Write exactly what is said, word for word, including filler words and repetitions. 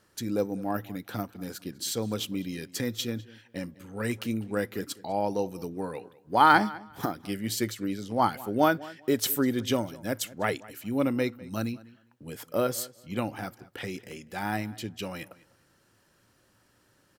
level marketing company that's getting so much media attention and breaking records all over the world. Why? I'll give you six reasons why. For one, it's free to join. That's right. If you want to make money with us, you don't have to pay a dime to join.